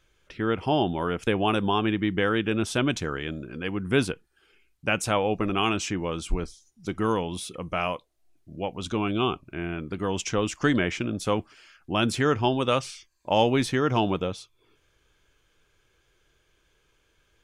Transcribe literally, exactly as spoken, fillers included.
here at home, or if they wanted mommy to be buried in a cemetery, and, and they would visit. That's how open and honest she was with the girls about what was going on. And the girls chose cremation. And so Len's here at home with us, always here at home with us.